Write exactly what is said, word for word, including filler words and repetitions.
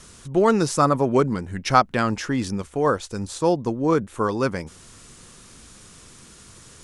Born the son of a woodman who chopped down trees in the forest and sold the wood for a living.